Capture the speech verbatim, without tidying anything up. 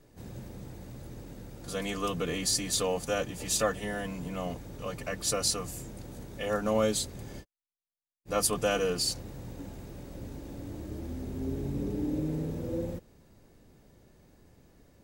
because I need a little bit of A C. So if that, if you start hearing, you know, like excessive air noise, that's what that is.